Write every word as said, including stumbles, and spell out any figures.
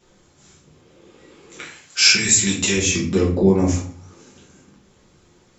шесть летящих драконов